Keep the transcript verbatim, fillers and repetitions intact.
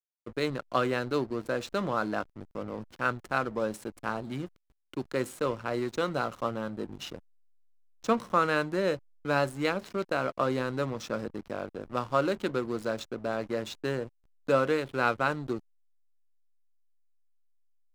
بین آینده و گذشته معلق میکنه و کمتر باعث تعلیق تو قصه و هیجان در خواننده میشه. چون خواننده وضعیت رو در آینده مشاهده کرده و حالا که به گذشته برگشته داره روند و